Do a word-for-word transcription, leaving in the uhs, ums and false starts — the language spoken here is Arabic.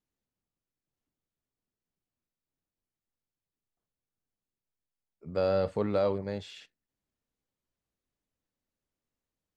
ده فل قوي، ماشي.